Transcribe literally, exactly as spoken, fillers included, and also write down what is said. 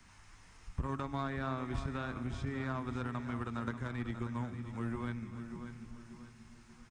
പ്രൗഢമായ വിശദ വിഷയാവതരണം ഇവിടെ നടക്കാനിരിക്കുന്നു. മുഴുവൻ